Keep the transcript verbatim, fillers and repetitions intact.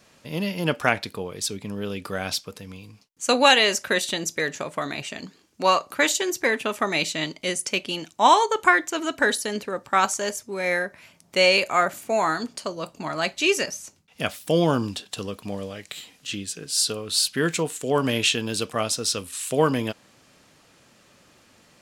in a, in a practical way so we can really grasp what they mean. So what is Christian spiritual formation? Well, Christian spiritual formation is taking all the parts of the person through a process where they are formed to look more like Jesus. Yeah, formed to look more like Jesus. So spiritual formation is a process of forming